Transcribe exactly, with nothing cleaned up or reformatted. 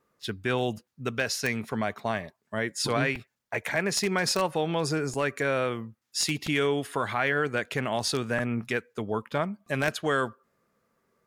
to build the best thing for my client, right? So mm-hmm. I, I kind of see myself almost as like a C T O for hire that can also then get the work done. And that's where